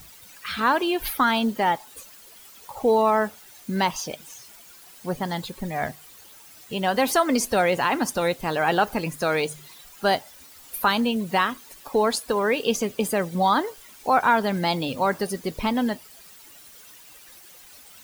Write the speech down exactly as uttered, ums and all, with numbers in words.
how do you find that core message with an entrepreneur? You know, there's so many stories. I'm a storyteller. I love telling stories, but finding that core story, is it, is there one, or are there many, or does it depend on the